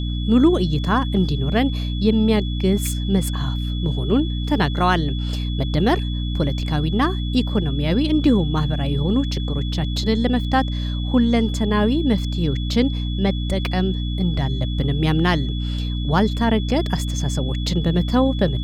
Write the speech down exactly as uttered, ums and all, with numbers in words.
ሙሉ እይታ እንዲኖረን የሚያግዝ መጽሐፍ መሆኑን ተናግረዋል። መደመር ፖለቲካዊና ኢኮኖሚያዊ እንዲሁም ማህበራዊ የሆኑ ችግሮቻችንን ለመፍታት ሁለንተናዊ መፍትሄዎችን መጠቀም እንዳለብንም ያምናል። ዋልታ ረገጥ አስተሳሰቦችን በመተው